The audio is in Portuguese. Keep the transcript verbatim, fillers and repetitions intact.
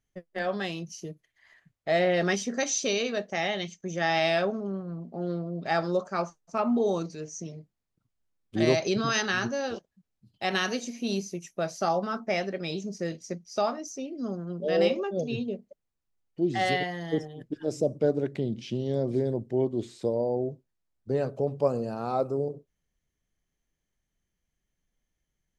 realmente. É, mas fica cheio até, né? Tipo, já é um, um, é um local famoso, assim. Virou. É, e não é nada, é nada difícil, tipo, é só uma pedra mesmo. Você, você sobe assim, não, não é nem uma É, trilha. pois é, eu É, subi nessa pedra quentinha, vendo o pôr do sol, bem acompanhado.